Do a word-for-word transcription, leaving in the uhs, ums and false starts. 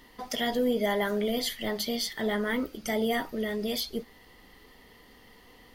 Traduïda a l'anglès, francès, alemany, italià, holandès i portuguès.